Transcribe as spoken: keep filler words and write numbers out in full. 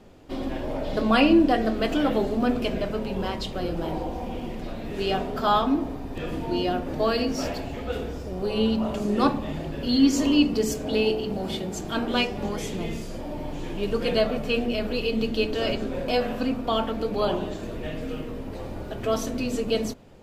The mind and the mettle of a woman can never be matched by a man. We are calm, we are poised, we do not easily display emotions, unlike most men. You look at everything, every indicator in every part of the world, atrocities against